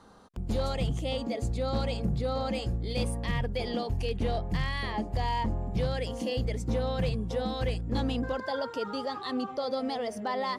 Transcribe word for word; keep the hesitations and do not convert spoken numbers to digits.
Lloren haters, lloren, lloren, les arde lo que yo haga. Lloren haters, lloren, lloren, no me importa lo que digan, a mí todo me resbala.